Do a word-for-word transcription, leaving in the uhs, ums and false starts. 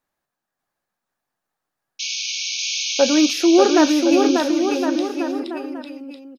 Rydw i'n siŵr na fydd